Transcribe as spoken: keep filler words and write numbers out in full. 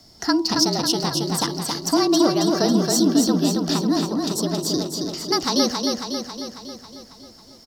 康产生了巨大影响，从来没有人和女性运动员谈论过这些问题。娜塔莉